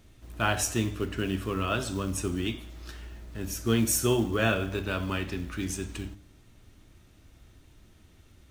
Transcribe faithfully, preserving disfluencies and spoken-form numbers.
fasting for twenty-four hours once a week. And it's going so well that I might increase it to